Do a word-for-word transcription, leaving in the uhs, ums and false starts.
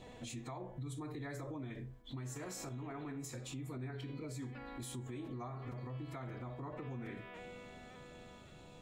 digital dos materiais da Bonelli. Mas essa não é uma iniciativa, né, aqui no Brasil. Isso vem lá da própria Itália, da própria Bonelli.